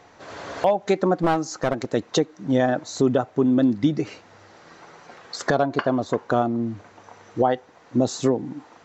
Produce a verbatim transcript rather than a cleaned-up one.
Oke teman-teman, sekarang kita ceknya sudah pun mendidih. Sekarang kita masukkan white mushroom.